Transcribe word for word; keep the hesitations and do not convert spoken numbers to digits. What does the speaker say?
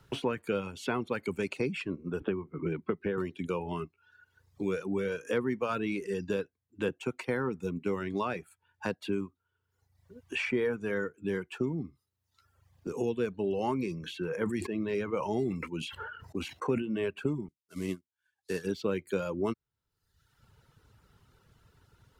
It's like a, sounds like a vacation that they were preparing to go on, where, where everybody that that took care of them during life had to share their their tomb. All their belongings, uh, everything they ever owned was was put in their tomb. I mean, it's like uh, one.